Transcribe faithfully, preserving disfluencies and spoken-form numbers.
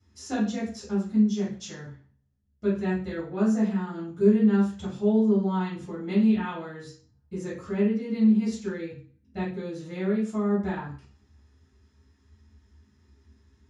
subject of conjecture, but that there was a hound good enough to hold the line for many hours is accredited in history that goes very far back.